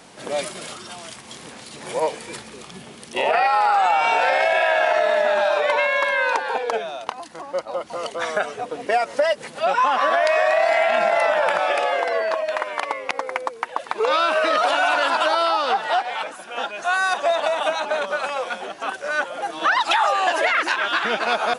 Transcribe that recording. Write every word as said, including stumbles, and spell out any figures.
Whoa. Yeah! Yeah. Perfect!